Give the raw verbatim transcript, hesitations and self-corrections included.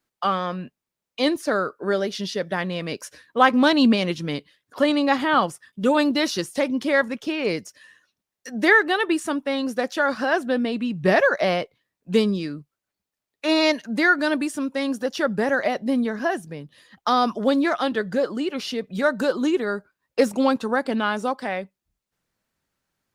um, insert relationship dynamics like money management, cleaning a house, doing dishes, taking care of the kids. There are going to be some things that your husband may be better at than you. And there are going to be some things that you're better at than your husband. Um, when you're under good leadership, your good leader is going to recognize, okay,